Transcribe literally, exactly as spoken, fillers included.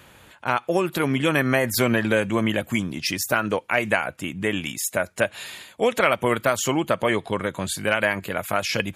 a oltre un milione e mezzo nel duemilaquindici, stando ai dati dell'Istat. Oltre alla povertà assoluta, poi occorre considerare anche la fascia di